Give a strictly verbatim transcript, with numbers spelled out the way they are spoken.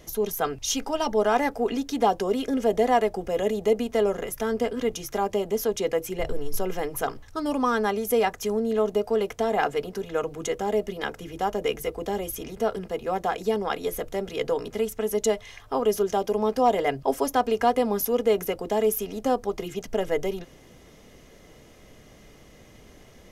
sursă și colaborarea cu lichidatorii în vederea recuperării debitelor restante înregistrate de societățile în insolvență. În urma analizei acțiunilor de colectare a veniturilor bugetare prin activitatea de executare silită în perioada ianuarie-septembrie două mii treisprezece, au rezultat următoarele. Au fost aplicate măsuri de executare silită potrivit prevederilor